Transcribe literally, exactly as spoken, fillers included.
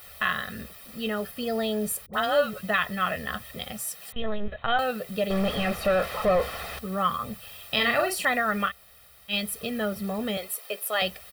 um, you know, feelings of that not enoughness, feelings of getting the answer, quote, wrong. And I always try to remind clients in those moments, it's like,